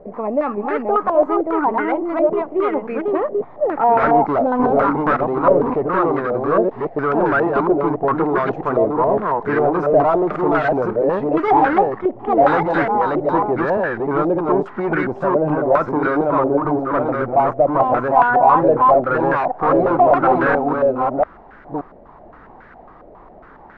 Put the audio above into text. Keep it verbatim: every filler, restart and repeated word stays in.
இப்போ வந்து நம்ம விமானம் two thousand two hundred twenty-three rupees இது வந்து மை அமுக்கு போட்டு லான்ச் பண்ணிருக்கோம். இது வந்து செராமிக் ஃபினிஷ் வருது. இது எலக்ட்ரிக் எலக்ட்ரிக் எலக்ட்ரிக் இது இது வந்து two ஸ்பீட் இருக்கு seven hundred watts. இது வந்து நம்ம ஊடு யூஸ் பண்றது பாஸ்தா பண்றது ஆம்லெட் பண்றது பொரியல் பண்றது